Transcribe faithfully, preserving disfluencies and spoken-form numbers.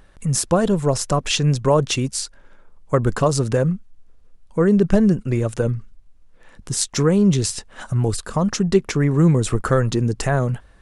in spite of Rostopchin's broadsheets, or because of them, or independently of them. The strangest and most contradictory rumours were current in the town.